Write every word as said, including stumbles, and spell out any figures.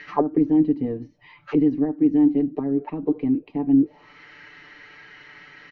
Representatives. It is represented by Republican Kevin